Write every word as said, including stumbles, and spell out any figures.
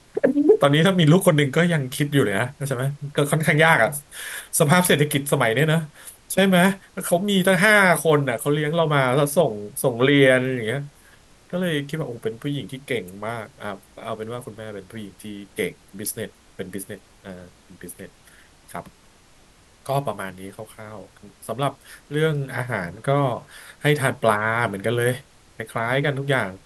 ตอนนี้ถ้ามีลูกคนหนึ่งก็ยังคิดอยู่เลยนะใช่ไหมก็ค่อนข้างยากอะสภาพเศรษฐกิจสมัยนี้นะใช่ไหมเขามีตั้งห้าคนอ่ะเขาเลี้ยงเรามาแล้วส่งส่งเรียนอย่างเงี้ยก็เลยคิดว่าโอ้เป็นผู้หญิงที่เก่งมากอ่าเอาเป็นว่าคุณแม่เป็นผู้หญิงที่เก่งบิสเนสเป็นบิสเนสอ่าเป็นบิสเนสครับ ก็ประมาณนี้คร่าวๆสำหรับเรื่องอาหารก็ให้ทานปลาเหมือนกันเลยคล้ายๆกันทุกอย่าง